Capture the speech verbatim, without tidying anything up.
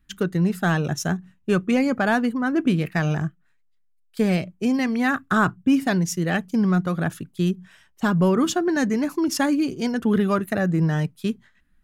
σκοτεινή θάλασσα, η οποία για παράδειγμα δεν πήγε καλά. Και είναι μια απίθανη σειρά κινηματογραφική. Θα μπορούσαμε να την έχουμε εισάγει, είναι του Γρηγόρη Καραντινάκη.